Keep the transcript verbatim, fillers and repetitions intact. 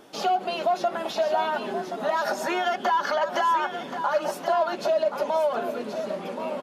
מראש הממשלה להחזיר את ההחלטה ההיסטורית של אתמול.